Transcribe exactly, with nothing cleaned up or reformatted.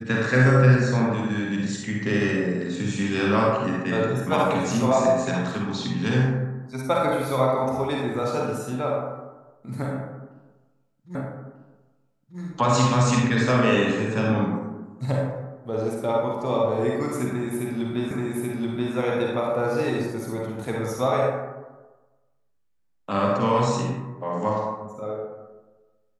C'était très intéressant de, de- de discuter ce sujet-là qui Bah, était j'espère que tu marketing. C'est, c'est sauras, un très beau sujet. j'espère que tu sauras contrôler tes achats d'ici là. Pas si facile que ça, mais je vais faire mon mieux. Bah, j'espère pour toi. Bah, écoute, c'était, c'est le plaisir, c'est le plaisir était partagé et je te souhaite une très bonne soirée. À toi aussi. Au revoir. Ça